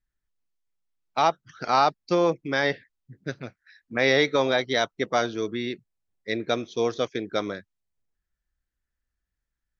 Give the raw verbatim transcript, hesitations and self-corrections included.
आप आप तो मैं मैं यही कहूंगा कि आपके पास जो भी इनकम, सोर्स ऑफ इनकम है।